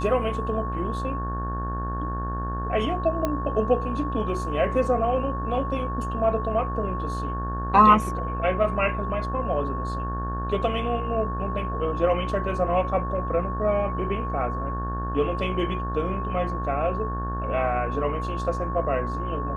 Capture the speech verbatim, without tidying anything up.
geralmente eu tomo Pilsen. Aí eu tomo um, um pouquinho de tudo, assim. Artesanal eu não, não tenho acostumado a tomar tanto, assim. Eu ah, tenho ficado mais nas marcas mais famosas, assim. Porque eu também não, não, não tenho... Eu, geralmente artesanal eu acabo comprando pra beber em casa, né? E eu não tenho bebido tanto mais em casa. Ah, geralmente a gente tá saindo pra barzinho, alguma